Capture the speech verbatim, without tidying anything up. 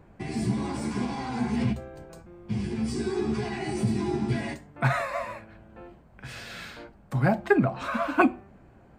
どうやってんだ